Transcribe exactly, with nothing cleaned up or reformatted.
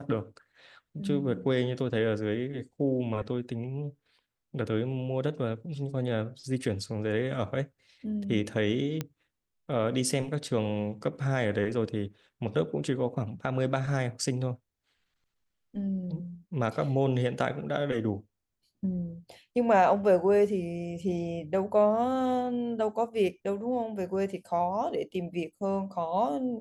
được. Ừ. Chứ về quê như tôi thấy ở dưới cái khu mà tôi tính đợt tới mua đất và cũng coi như là di chuyển xuống dưới đấy ở ấy, Ừ. thì thấy ờ, đi xem các trường cấp hai ở đấy rồi thì một lớp cũng chỉ có khoảng ba mươi ba mươi hai học sinh thôi, Ừ. mà các môn hiện tại cũng đã đầy đủ. Ừ. Nhưng mà ông về quê thì thì đâu có đâu có việc đâu đúng không? Về quê thì khó để tìm việc hơn, khó